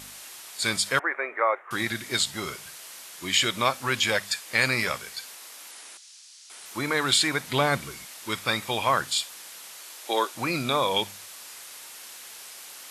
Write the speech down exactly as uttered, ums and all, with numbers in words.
Since everything God created is good, we should not reject any of it. We may receive it gladly with thankful hearts, for we know